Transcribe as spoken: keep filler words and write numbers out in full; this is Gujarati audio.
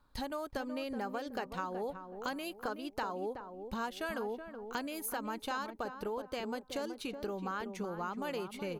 થનો તમને નવલકથાઓ અને કવિતાઓ, ભાષણો અને સમાચાર પત્રો તેમજ ચલચિત્રોમાં જોવા મળે છે.